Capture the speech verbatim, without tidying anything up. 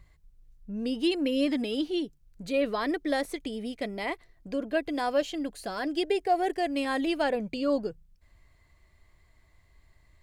मिगी मेद नेईं ही जे वन प्लस टीवी कन्नै दुर्घटनावश नुकसान गी बी कवर करने आह्‌ली वारंटी होग।